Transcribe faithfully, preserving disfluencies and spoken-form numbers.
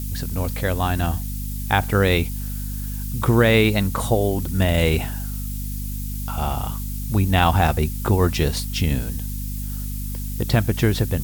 of North Carolina after a gray and cold May. Uh, we now have a gorgeous June. The temperatures have been